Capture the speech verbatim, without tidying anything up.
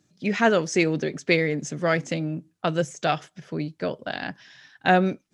You had obviously all the experience of writing other stuff before you got there. Um,